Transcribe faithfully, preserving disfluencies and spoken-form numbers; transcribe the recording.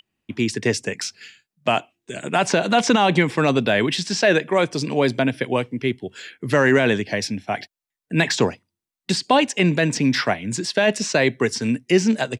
P statistics. But uh, that's a that's an argument for another day, which is to say that growth doesn't always benefit working people. Very rarely the case, in fact. Next story. Despite inventing trains, it's fair to say Britain isn't at the